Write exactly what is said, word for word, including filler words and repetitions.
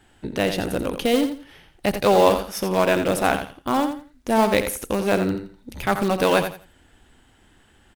det känns ändå okej. Okay. Ett år så var det ändå så här, ja, det har växt. Och sen kanske något år